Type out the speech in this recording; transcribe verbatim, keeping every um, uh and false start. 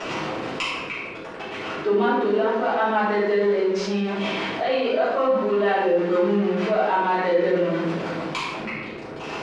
Tomato la ƒe amadede le dzɛ̃ eye eƒe go la le gbemumu ƒe amadede me.